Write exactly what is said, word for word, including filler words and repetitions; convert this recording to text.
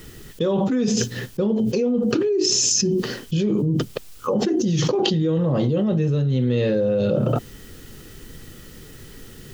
Et en plus, et en, et en plus, je, en fait, je crois qu'il y en a, il y en a des animés. Euh,